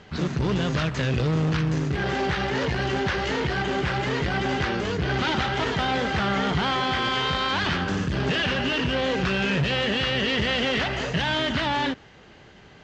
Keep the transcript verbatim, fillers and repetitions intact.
పూల బాటలో